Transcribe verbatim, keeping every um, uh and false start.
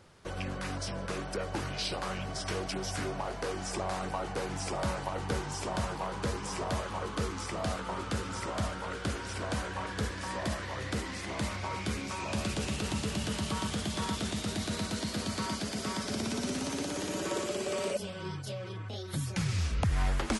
That we shine, still just feel my baseline, my baseline, my baseline, my baseline, my baseline, my baseline, my baseline, my baseline, my baseline, my baseline, my baseline. Dirty, dirty baseline.